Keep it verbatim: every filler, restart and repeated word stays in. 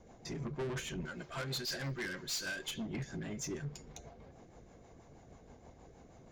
of abortion and opposes embryo research and euthanasia.